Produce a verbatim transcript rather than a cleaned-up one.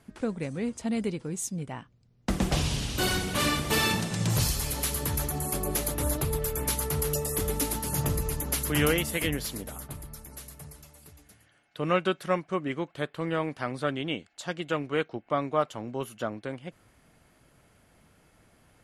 프로그램을 전해드리고 있습니다. 브이오에이 세계뉴스입니다. 도널드 트럼프 미국 대통령 당선인이 차기 정부의 국방과 정보수장 등 핵